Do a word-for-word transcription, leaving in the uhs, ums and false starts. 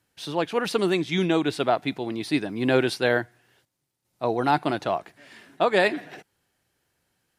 So like, what are some of the things you notice about people when you see them? You notice they're, oh, we're not going to talk. Okay.